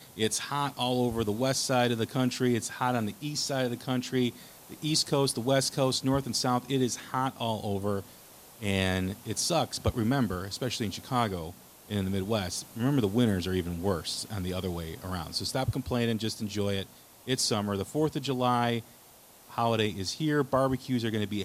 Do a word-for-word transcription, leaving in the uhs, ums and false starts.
It's hot all over the west side of the country. It's hot on the east side of the country, the east coast, the west coast, north and south. It is hot all over, and it sucks. But remember, especially in Chicago and in the Midwest, remember the winters are even worse on the other way around. So stop complaining. Just enjoy it. It's summer. The fourth of July holiday is here. Barbecues are going to be